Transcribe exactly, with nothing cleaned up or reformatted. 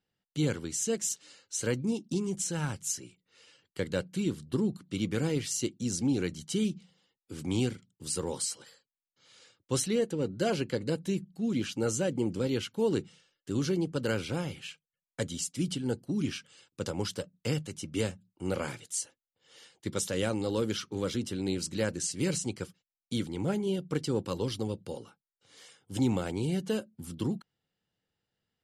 Первый секс сродни инициации, когда ты вдруг перебираешься из мира детей в мир взрослых. После этого, даже когда ты куришь на заднем дворе школы, ты уже не подражаешь, а действительно куришь, потому что это тебе нравится. Ты постоянно ловишь уважительные взгляды сверстников и внимание противоположного пола. Внимание это вдруг